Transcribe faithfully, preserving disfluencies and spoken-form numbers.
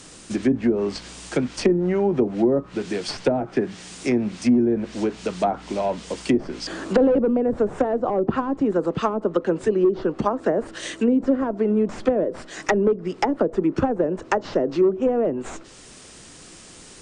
individuals continue the work that they've started in dealing with the backlog of cases. The Labour Minister says all parties, as a part of the conciliation process, need to have renewed spirits and make the effort to be present at scheduled hearings.